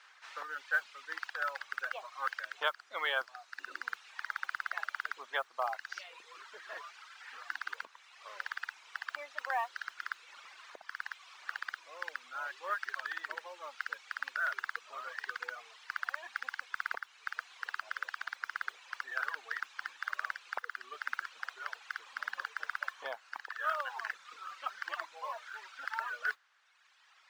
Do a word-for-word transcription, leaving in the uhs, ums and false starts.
So we're going to check for these cells for that yeah. box. Okay. Yep, and we have, we've got the box. Here's the brush. Oh, nice. Work it, oh, hold on a second. That is the part that go down. Yeah, they were waiting for you to come out. They're looking for some cells. Yeah. Yeah. Give me more.